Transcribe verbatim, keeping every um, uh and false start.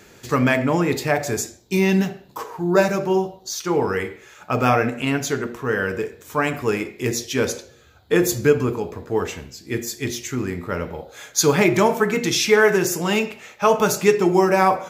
From Magnolia, Texas, incredible story about an answer to prayer that, frankly, it's just, it's biblical proportions. It's, it's truly incredible. So, hey, don't forget to share this link. Help us get the word out.